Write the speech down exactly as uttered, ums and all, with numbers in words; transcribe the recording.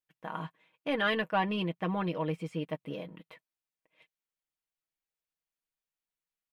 kertaa. En ainakaan niin, että moni olisi siitä tiennyt.